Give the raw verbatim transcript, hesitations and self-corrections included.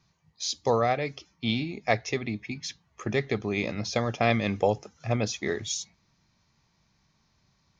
Sporadic E activity peaks predictably in the summertime in both hemispheres.